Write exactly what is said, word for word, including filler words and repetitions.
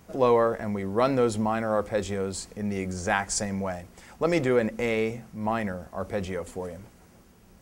lower, and we run those minor arpeggios in the exact same way. Let me do an A minor arpeggio for you.